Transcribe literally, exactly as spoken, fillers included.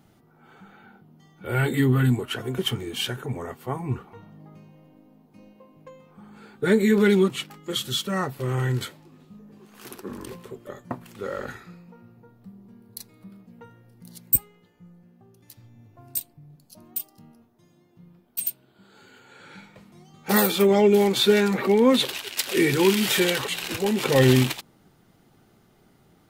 Thank you very much. I think it's only the second one I found. Thank you very much, Mister Starfind. Put that there. As the well-known saying goes, it only takes one coin